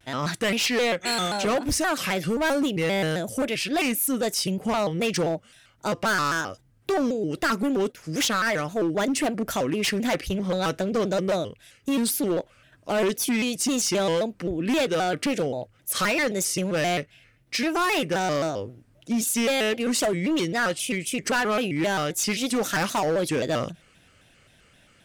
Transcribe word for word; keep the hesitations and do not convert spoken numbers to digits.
啊，但是只要不像海豚湾里面或者是类似的情况那种，呃，把动物大规模屠杀，然后完全不考虑生态平衡啊等等等等因素，而去进行捕猎的这种残忍的行为之外的一些，比如小渔民啊，去去抓抓鱼啊，其实就还好，我觉得。